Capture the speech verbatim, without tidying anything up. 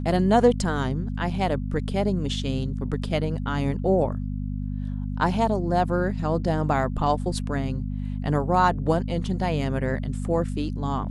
At another time, I had a briquetting machine for briquetting iron ore. I had a lever held down by a powerful spring and a rod one inch in diameter and four feet long.